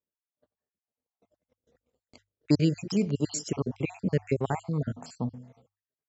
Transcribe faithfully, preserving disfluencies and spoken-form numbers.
Переведи двести рублей на билайн Максу.